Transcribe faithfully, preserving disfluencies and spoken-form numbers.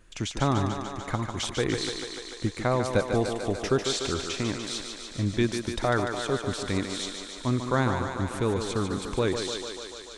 There's time to conquer space, because that boastful trickster chance, and bids the tyrant circumstance uncrown and fill a servant's place.